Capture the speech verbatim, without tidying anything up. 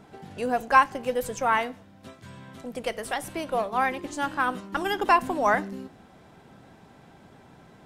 You have got to give this a try. And to get this recipe, go to laura in the kitchen dot com. I'm gonna go back for more.